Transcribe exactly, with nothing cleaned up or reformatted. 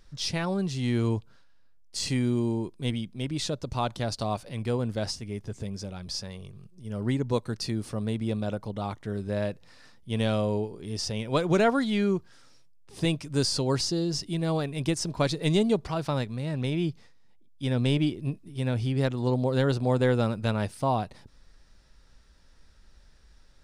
challenge you to maybe maybe shut the podcast off and go investigate the things that I'm saying. You know, read a book or two from maybe a medical doctor that, you know, is saying whatever you think the source is, you know, and, and get some questions. And then you'll probably find like, man, maybe, you know, maybe, you know, he had a little more, there was more there than, than I thought.